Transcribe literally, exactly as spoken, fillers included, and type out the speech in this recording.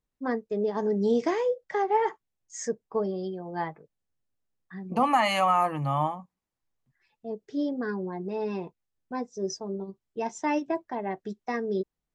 マンってね、あの、苦いから、すっごい栄養がある。あどの、んな栄養があるの？え、ピーマンはね、まずその、野菜だからビタミン